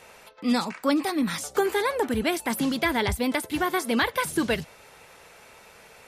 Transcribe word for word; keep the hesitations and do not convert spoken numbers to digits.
No, cuéntame más. Con Zalando Privé estás invitada a las ventas privadas de marcas súper...